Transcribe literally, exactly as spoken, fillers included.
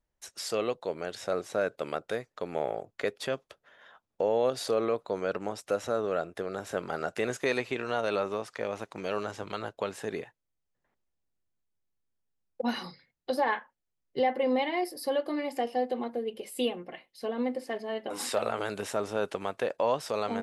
¿Solo comer salsa de tomate como ketchup o solo comer mostaza durante una semana? Tienes que elegir una de las dos que vas a comer una semana. ¿Cuál sería? Wow. O sea, la primera es solo comer salsa de tomate de que siempre, solamente salsa de tomate. ¿Solamente salsa de tomate o solamente